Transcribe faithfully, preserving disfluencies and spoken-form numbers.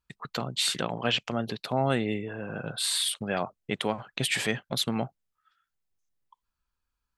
Écoute, hein, d'ici là, en vrai, j'ai pas mal de temps et euh, on verra. Et toi, qu'est-ce que tu fais en ce moment?